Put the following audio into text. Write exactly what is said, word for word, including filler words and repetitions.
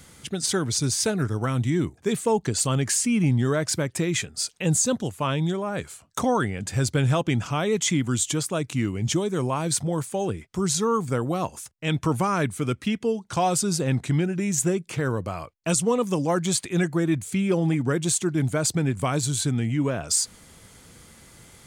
Management services centered around you. They focus on exceeding your expectations and simplifying your life. Corient has been helping high achievers just like you enjoy their lives more fully, preserve their wealth, and provide for the people, causes, and communities they care about. As one of the largest integrated fee-only registered investment advisors in the U S,